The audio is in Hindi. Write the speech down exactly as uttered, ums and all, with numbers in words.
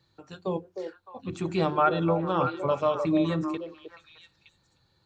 थे तो चूँकि हमारे लोग ना थोड़ा-सा सिविलियंस के